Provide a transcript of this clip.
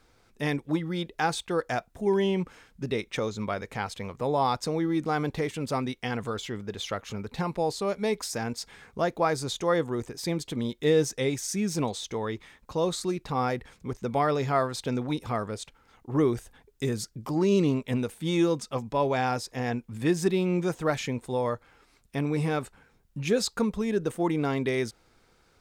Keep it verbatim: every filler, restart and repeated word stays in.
And we read Esther at Purim, the date chosen by the casting of the lots, and we read Lamentations on the anniversary of the destruction of the temple, so it makes sense. Likewise, the story of Ruth, it seems to me, is a seasonal story, closely tied with the barley harvest and the wheat harvest. Ruth is gleaning in the fields of Boaz and visiting the threshing floor, and we have just completed the forty-nine days